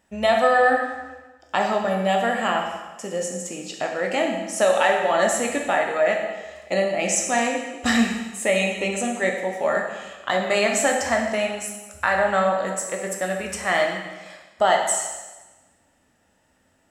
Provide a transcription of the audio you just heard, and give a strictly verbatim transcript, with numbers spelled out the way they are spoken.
never, I hope I never have to distance teach ever again. So I want to say goodbye to it in a nice way by saying things I'm grateful for. I may have said ten things. I don't know it's, if it's going to be ten, but